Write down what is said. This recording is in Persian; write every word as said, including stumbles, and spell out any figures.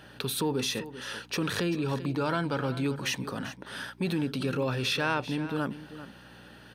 تا صبح بشه، چون خیلی ها بیدارن و رادیو گوش میکنن. میدونید دیگه راه شب، نمیدونم